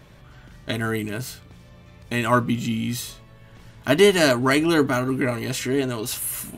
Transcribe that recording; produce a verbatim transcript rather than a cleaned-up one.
and arenas and R B Gs. I did a regular Battleground yesterday, and that was f